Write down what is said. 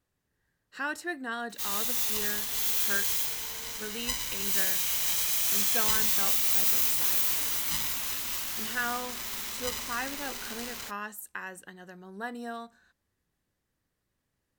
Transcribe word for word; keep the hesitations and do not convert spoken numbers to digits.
How to acknowledge all the fear, hurt, relief, anger, and so on felt by both sides. And how to apply without coming across as another millennial